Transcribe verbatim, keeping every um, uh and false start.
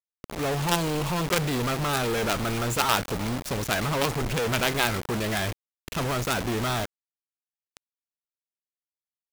แล้วห้องห้องก็ดีมากๆเลยแบบมันมันสะอาดผมสงสัยมากว่าคุณเทรนพนักงานของคุณยังไงทำความสะอาดดีมาก